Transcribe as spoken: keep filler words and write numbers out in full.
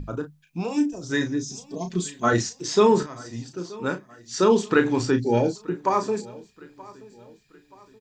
Muitas vezes esses próprios pais são os racistas, né? São os preconceituosos que passam isso.